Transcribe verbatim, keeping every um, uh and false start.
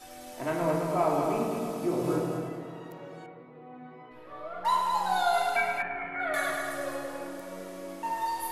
And I know if you follow me, you'll hurt me.